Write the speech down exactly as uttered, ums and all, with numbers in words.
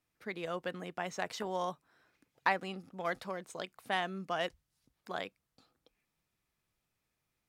pretty openly bisexual. I lean more towards, like, femme, but, like,